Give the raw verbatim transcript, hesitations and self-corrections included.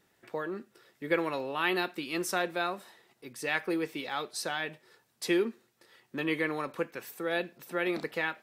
Important. You're going to want to line up the inside valve exactly with the outside tube. And then you're going to want to put the thread, threading of the cap